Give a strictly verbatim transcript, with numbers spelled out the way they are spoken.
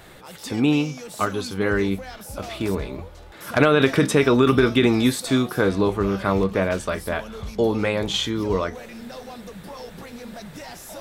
to me, are just very appealing. I know that it could take a little bit of getting used to, because loafers are kind of looked at as like that old man shoe, or like